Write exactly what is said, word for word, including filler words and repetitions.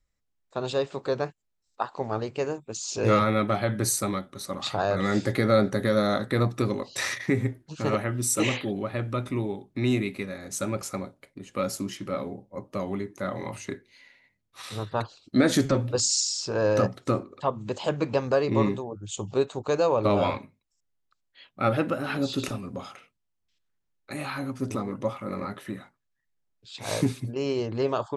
فانا شايفه كده، احكم عليه كده بس. لا انا بحب السمك مش بصراحة. انا انت عارف. كده انت كده كده بتغلط. انا بحب السمك وبحب اكله ميري كده، يعني سمك سمك، مش بقى سوشي بقى وقطعولي بتاع وما اعرفش إيه. انا فاهم. ماشي طب. بس آه، طب طب. طب بتحب الجمبري مم. برضو والسبيط وكده ولا؟ طبعا. انا بحب اي حاجة بتطلع مش من البحر. اي حاجة بتطلع من البحر انا معاك فيها. مش عارف ليه ليه مقفول